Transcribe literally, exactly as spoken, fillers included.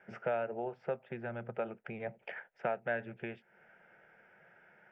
संस्कार वो सब चीज़ें हमें पता लगती हैं। साथ में एजुकेशन